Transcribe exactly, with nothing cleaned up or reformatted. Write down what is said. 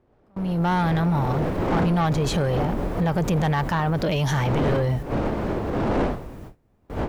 มีบ้างนะหมอตอนนี้นอนเฉยๆแล้วแล้วก็จินตนาการว่าตัวเองหายไปเลย